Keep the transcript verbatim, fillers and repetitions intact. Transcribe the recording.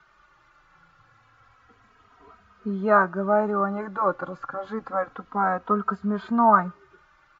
я говорю анекдот расскажи тварь тупая только смешной